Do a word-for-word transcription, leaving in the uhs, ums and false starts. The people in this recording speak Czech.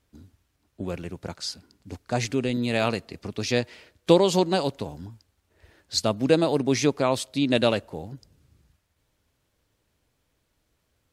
uvedli do praxe, do každodenní reality, protože to rozhodne o tom, zda budeme od Božího království nedaleko,